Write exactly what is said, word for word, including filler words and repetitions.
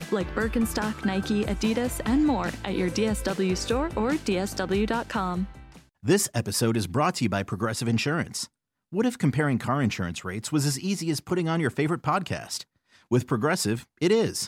like Birkenstock, Nike, Adidas, and more at your D S W store or D S W dot com. This episode is brought to you by Progressive Insurance. What if comparing car insurance rates was as easy as putting on your favorite podcast? With Progressive, it is.